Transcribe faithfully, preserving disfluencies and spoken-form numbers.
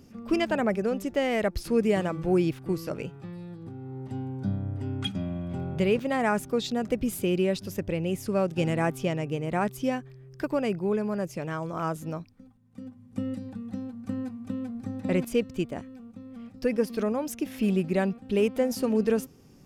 Кујната на македонците е рапсодија на бои и вкусови. Древна раскошна теписерија што се пренесува од генерација на генерација како најголемо национално азно. Рецептите. Тој гастрономски филигран, плетен со мудрост